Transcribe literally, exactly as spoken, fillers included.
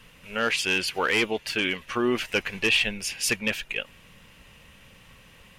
nurses were able to improve the conditions significantly.